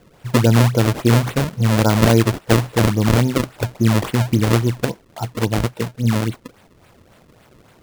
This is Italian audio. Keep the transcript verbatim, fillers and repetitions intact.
Affidamento alla scienza non darà mai risposte a una domanda a cui nessun filosofo ha trovato una risposta.